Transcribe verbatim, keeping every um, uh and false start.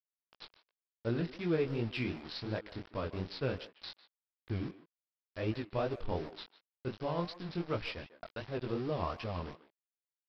A Lithuanian Jew was selected by the insurgents, who, aided by the Poles, advanced into Russia at the head of a large army.